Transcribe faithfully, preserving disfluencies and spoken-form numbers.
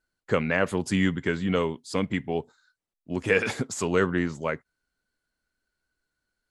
come natural to you? Because, you know, some people look at celebrities like